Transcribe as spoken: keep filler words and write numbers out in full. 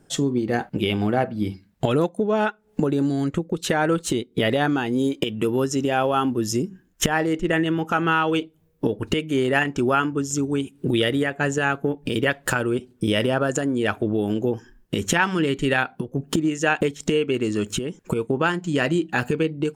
suubira ng'emulabye. Olw'okuba buli muntu ku kyalo kye yali amanyi eddoboozi lya Wambuzi, kyaleetera ne mukama we okutegeera nti Wambuzi we gwe yali yakazaako erya Kalwe yali abazannyira ku bwongo. Ekyamuleetera okukkiriza ekiteeberezo kye kwe kuba nti yali akebedde